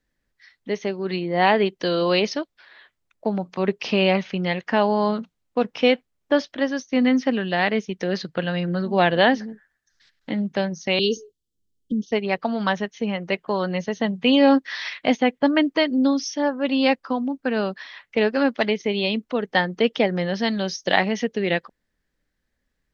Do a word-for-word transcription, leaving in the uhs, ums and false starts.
de seguridad y todo eso, como porque al fin y al cabo, ¿por qué los presos tienen celulares y todo eso? Por lo mismo guardas. Ujú. Entonces, sería como más exigente con ese sentido. Exactamente, no sabría cómo, pero creo que me parecería importante que al menos en los trajes se tuviera